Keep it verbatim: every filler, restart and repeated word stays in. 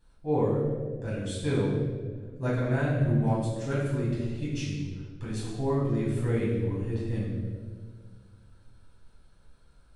Or, better still, like a man who wants dreadfully to hit you, but is horribly afraid you will hit him.